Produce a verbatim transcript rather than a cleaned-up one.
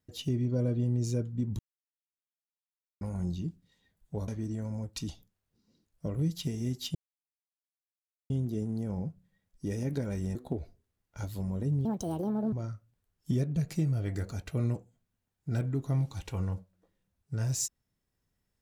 ky'ebibala by'emizabbibu bulungi wabbali ly'omuti. Olw'ekyeya ekingi ennyo yayagala yenko avumule ennyo teyali emuluma. Yaddako emabega katono n'addukamu katono n'asi